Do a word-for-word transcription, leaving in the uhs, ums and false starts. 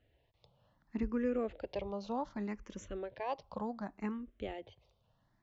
регулировка тормозов электросамокат круга эм пять